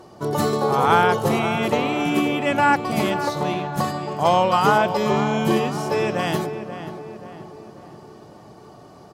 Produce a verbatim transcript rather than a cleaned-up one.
I can't eat and I can't sleep. All I do is sit and